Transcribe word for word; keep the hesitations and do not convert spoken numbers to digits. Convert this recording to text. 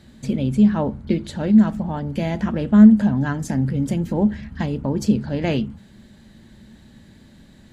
撤離之後，奪取阿富汗嘅塔利班強硬神權政府係保持距離。